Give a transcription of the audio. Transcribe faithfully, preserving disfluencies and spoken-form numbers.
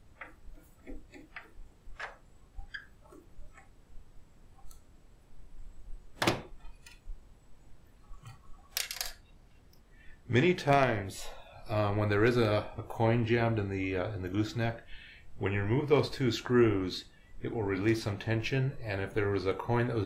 Many times, um, when there is a, a coin jammed in the uh, in the gooseneck, when you remove those two screws, it will release some tension, and if there was a coin that was